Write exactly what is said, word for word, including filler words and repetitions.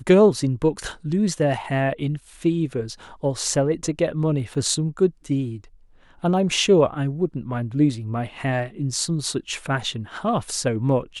Girls in books lose their hair in fevers or sell it to get money for some good deed, and I'm sure I wouldn't mind losing my hair in some such fashion half so much.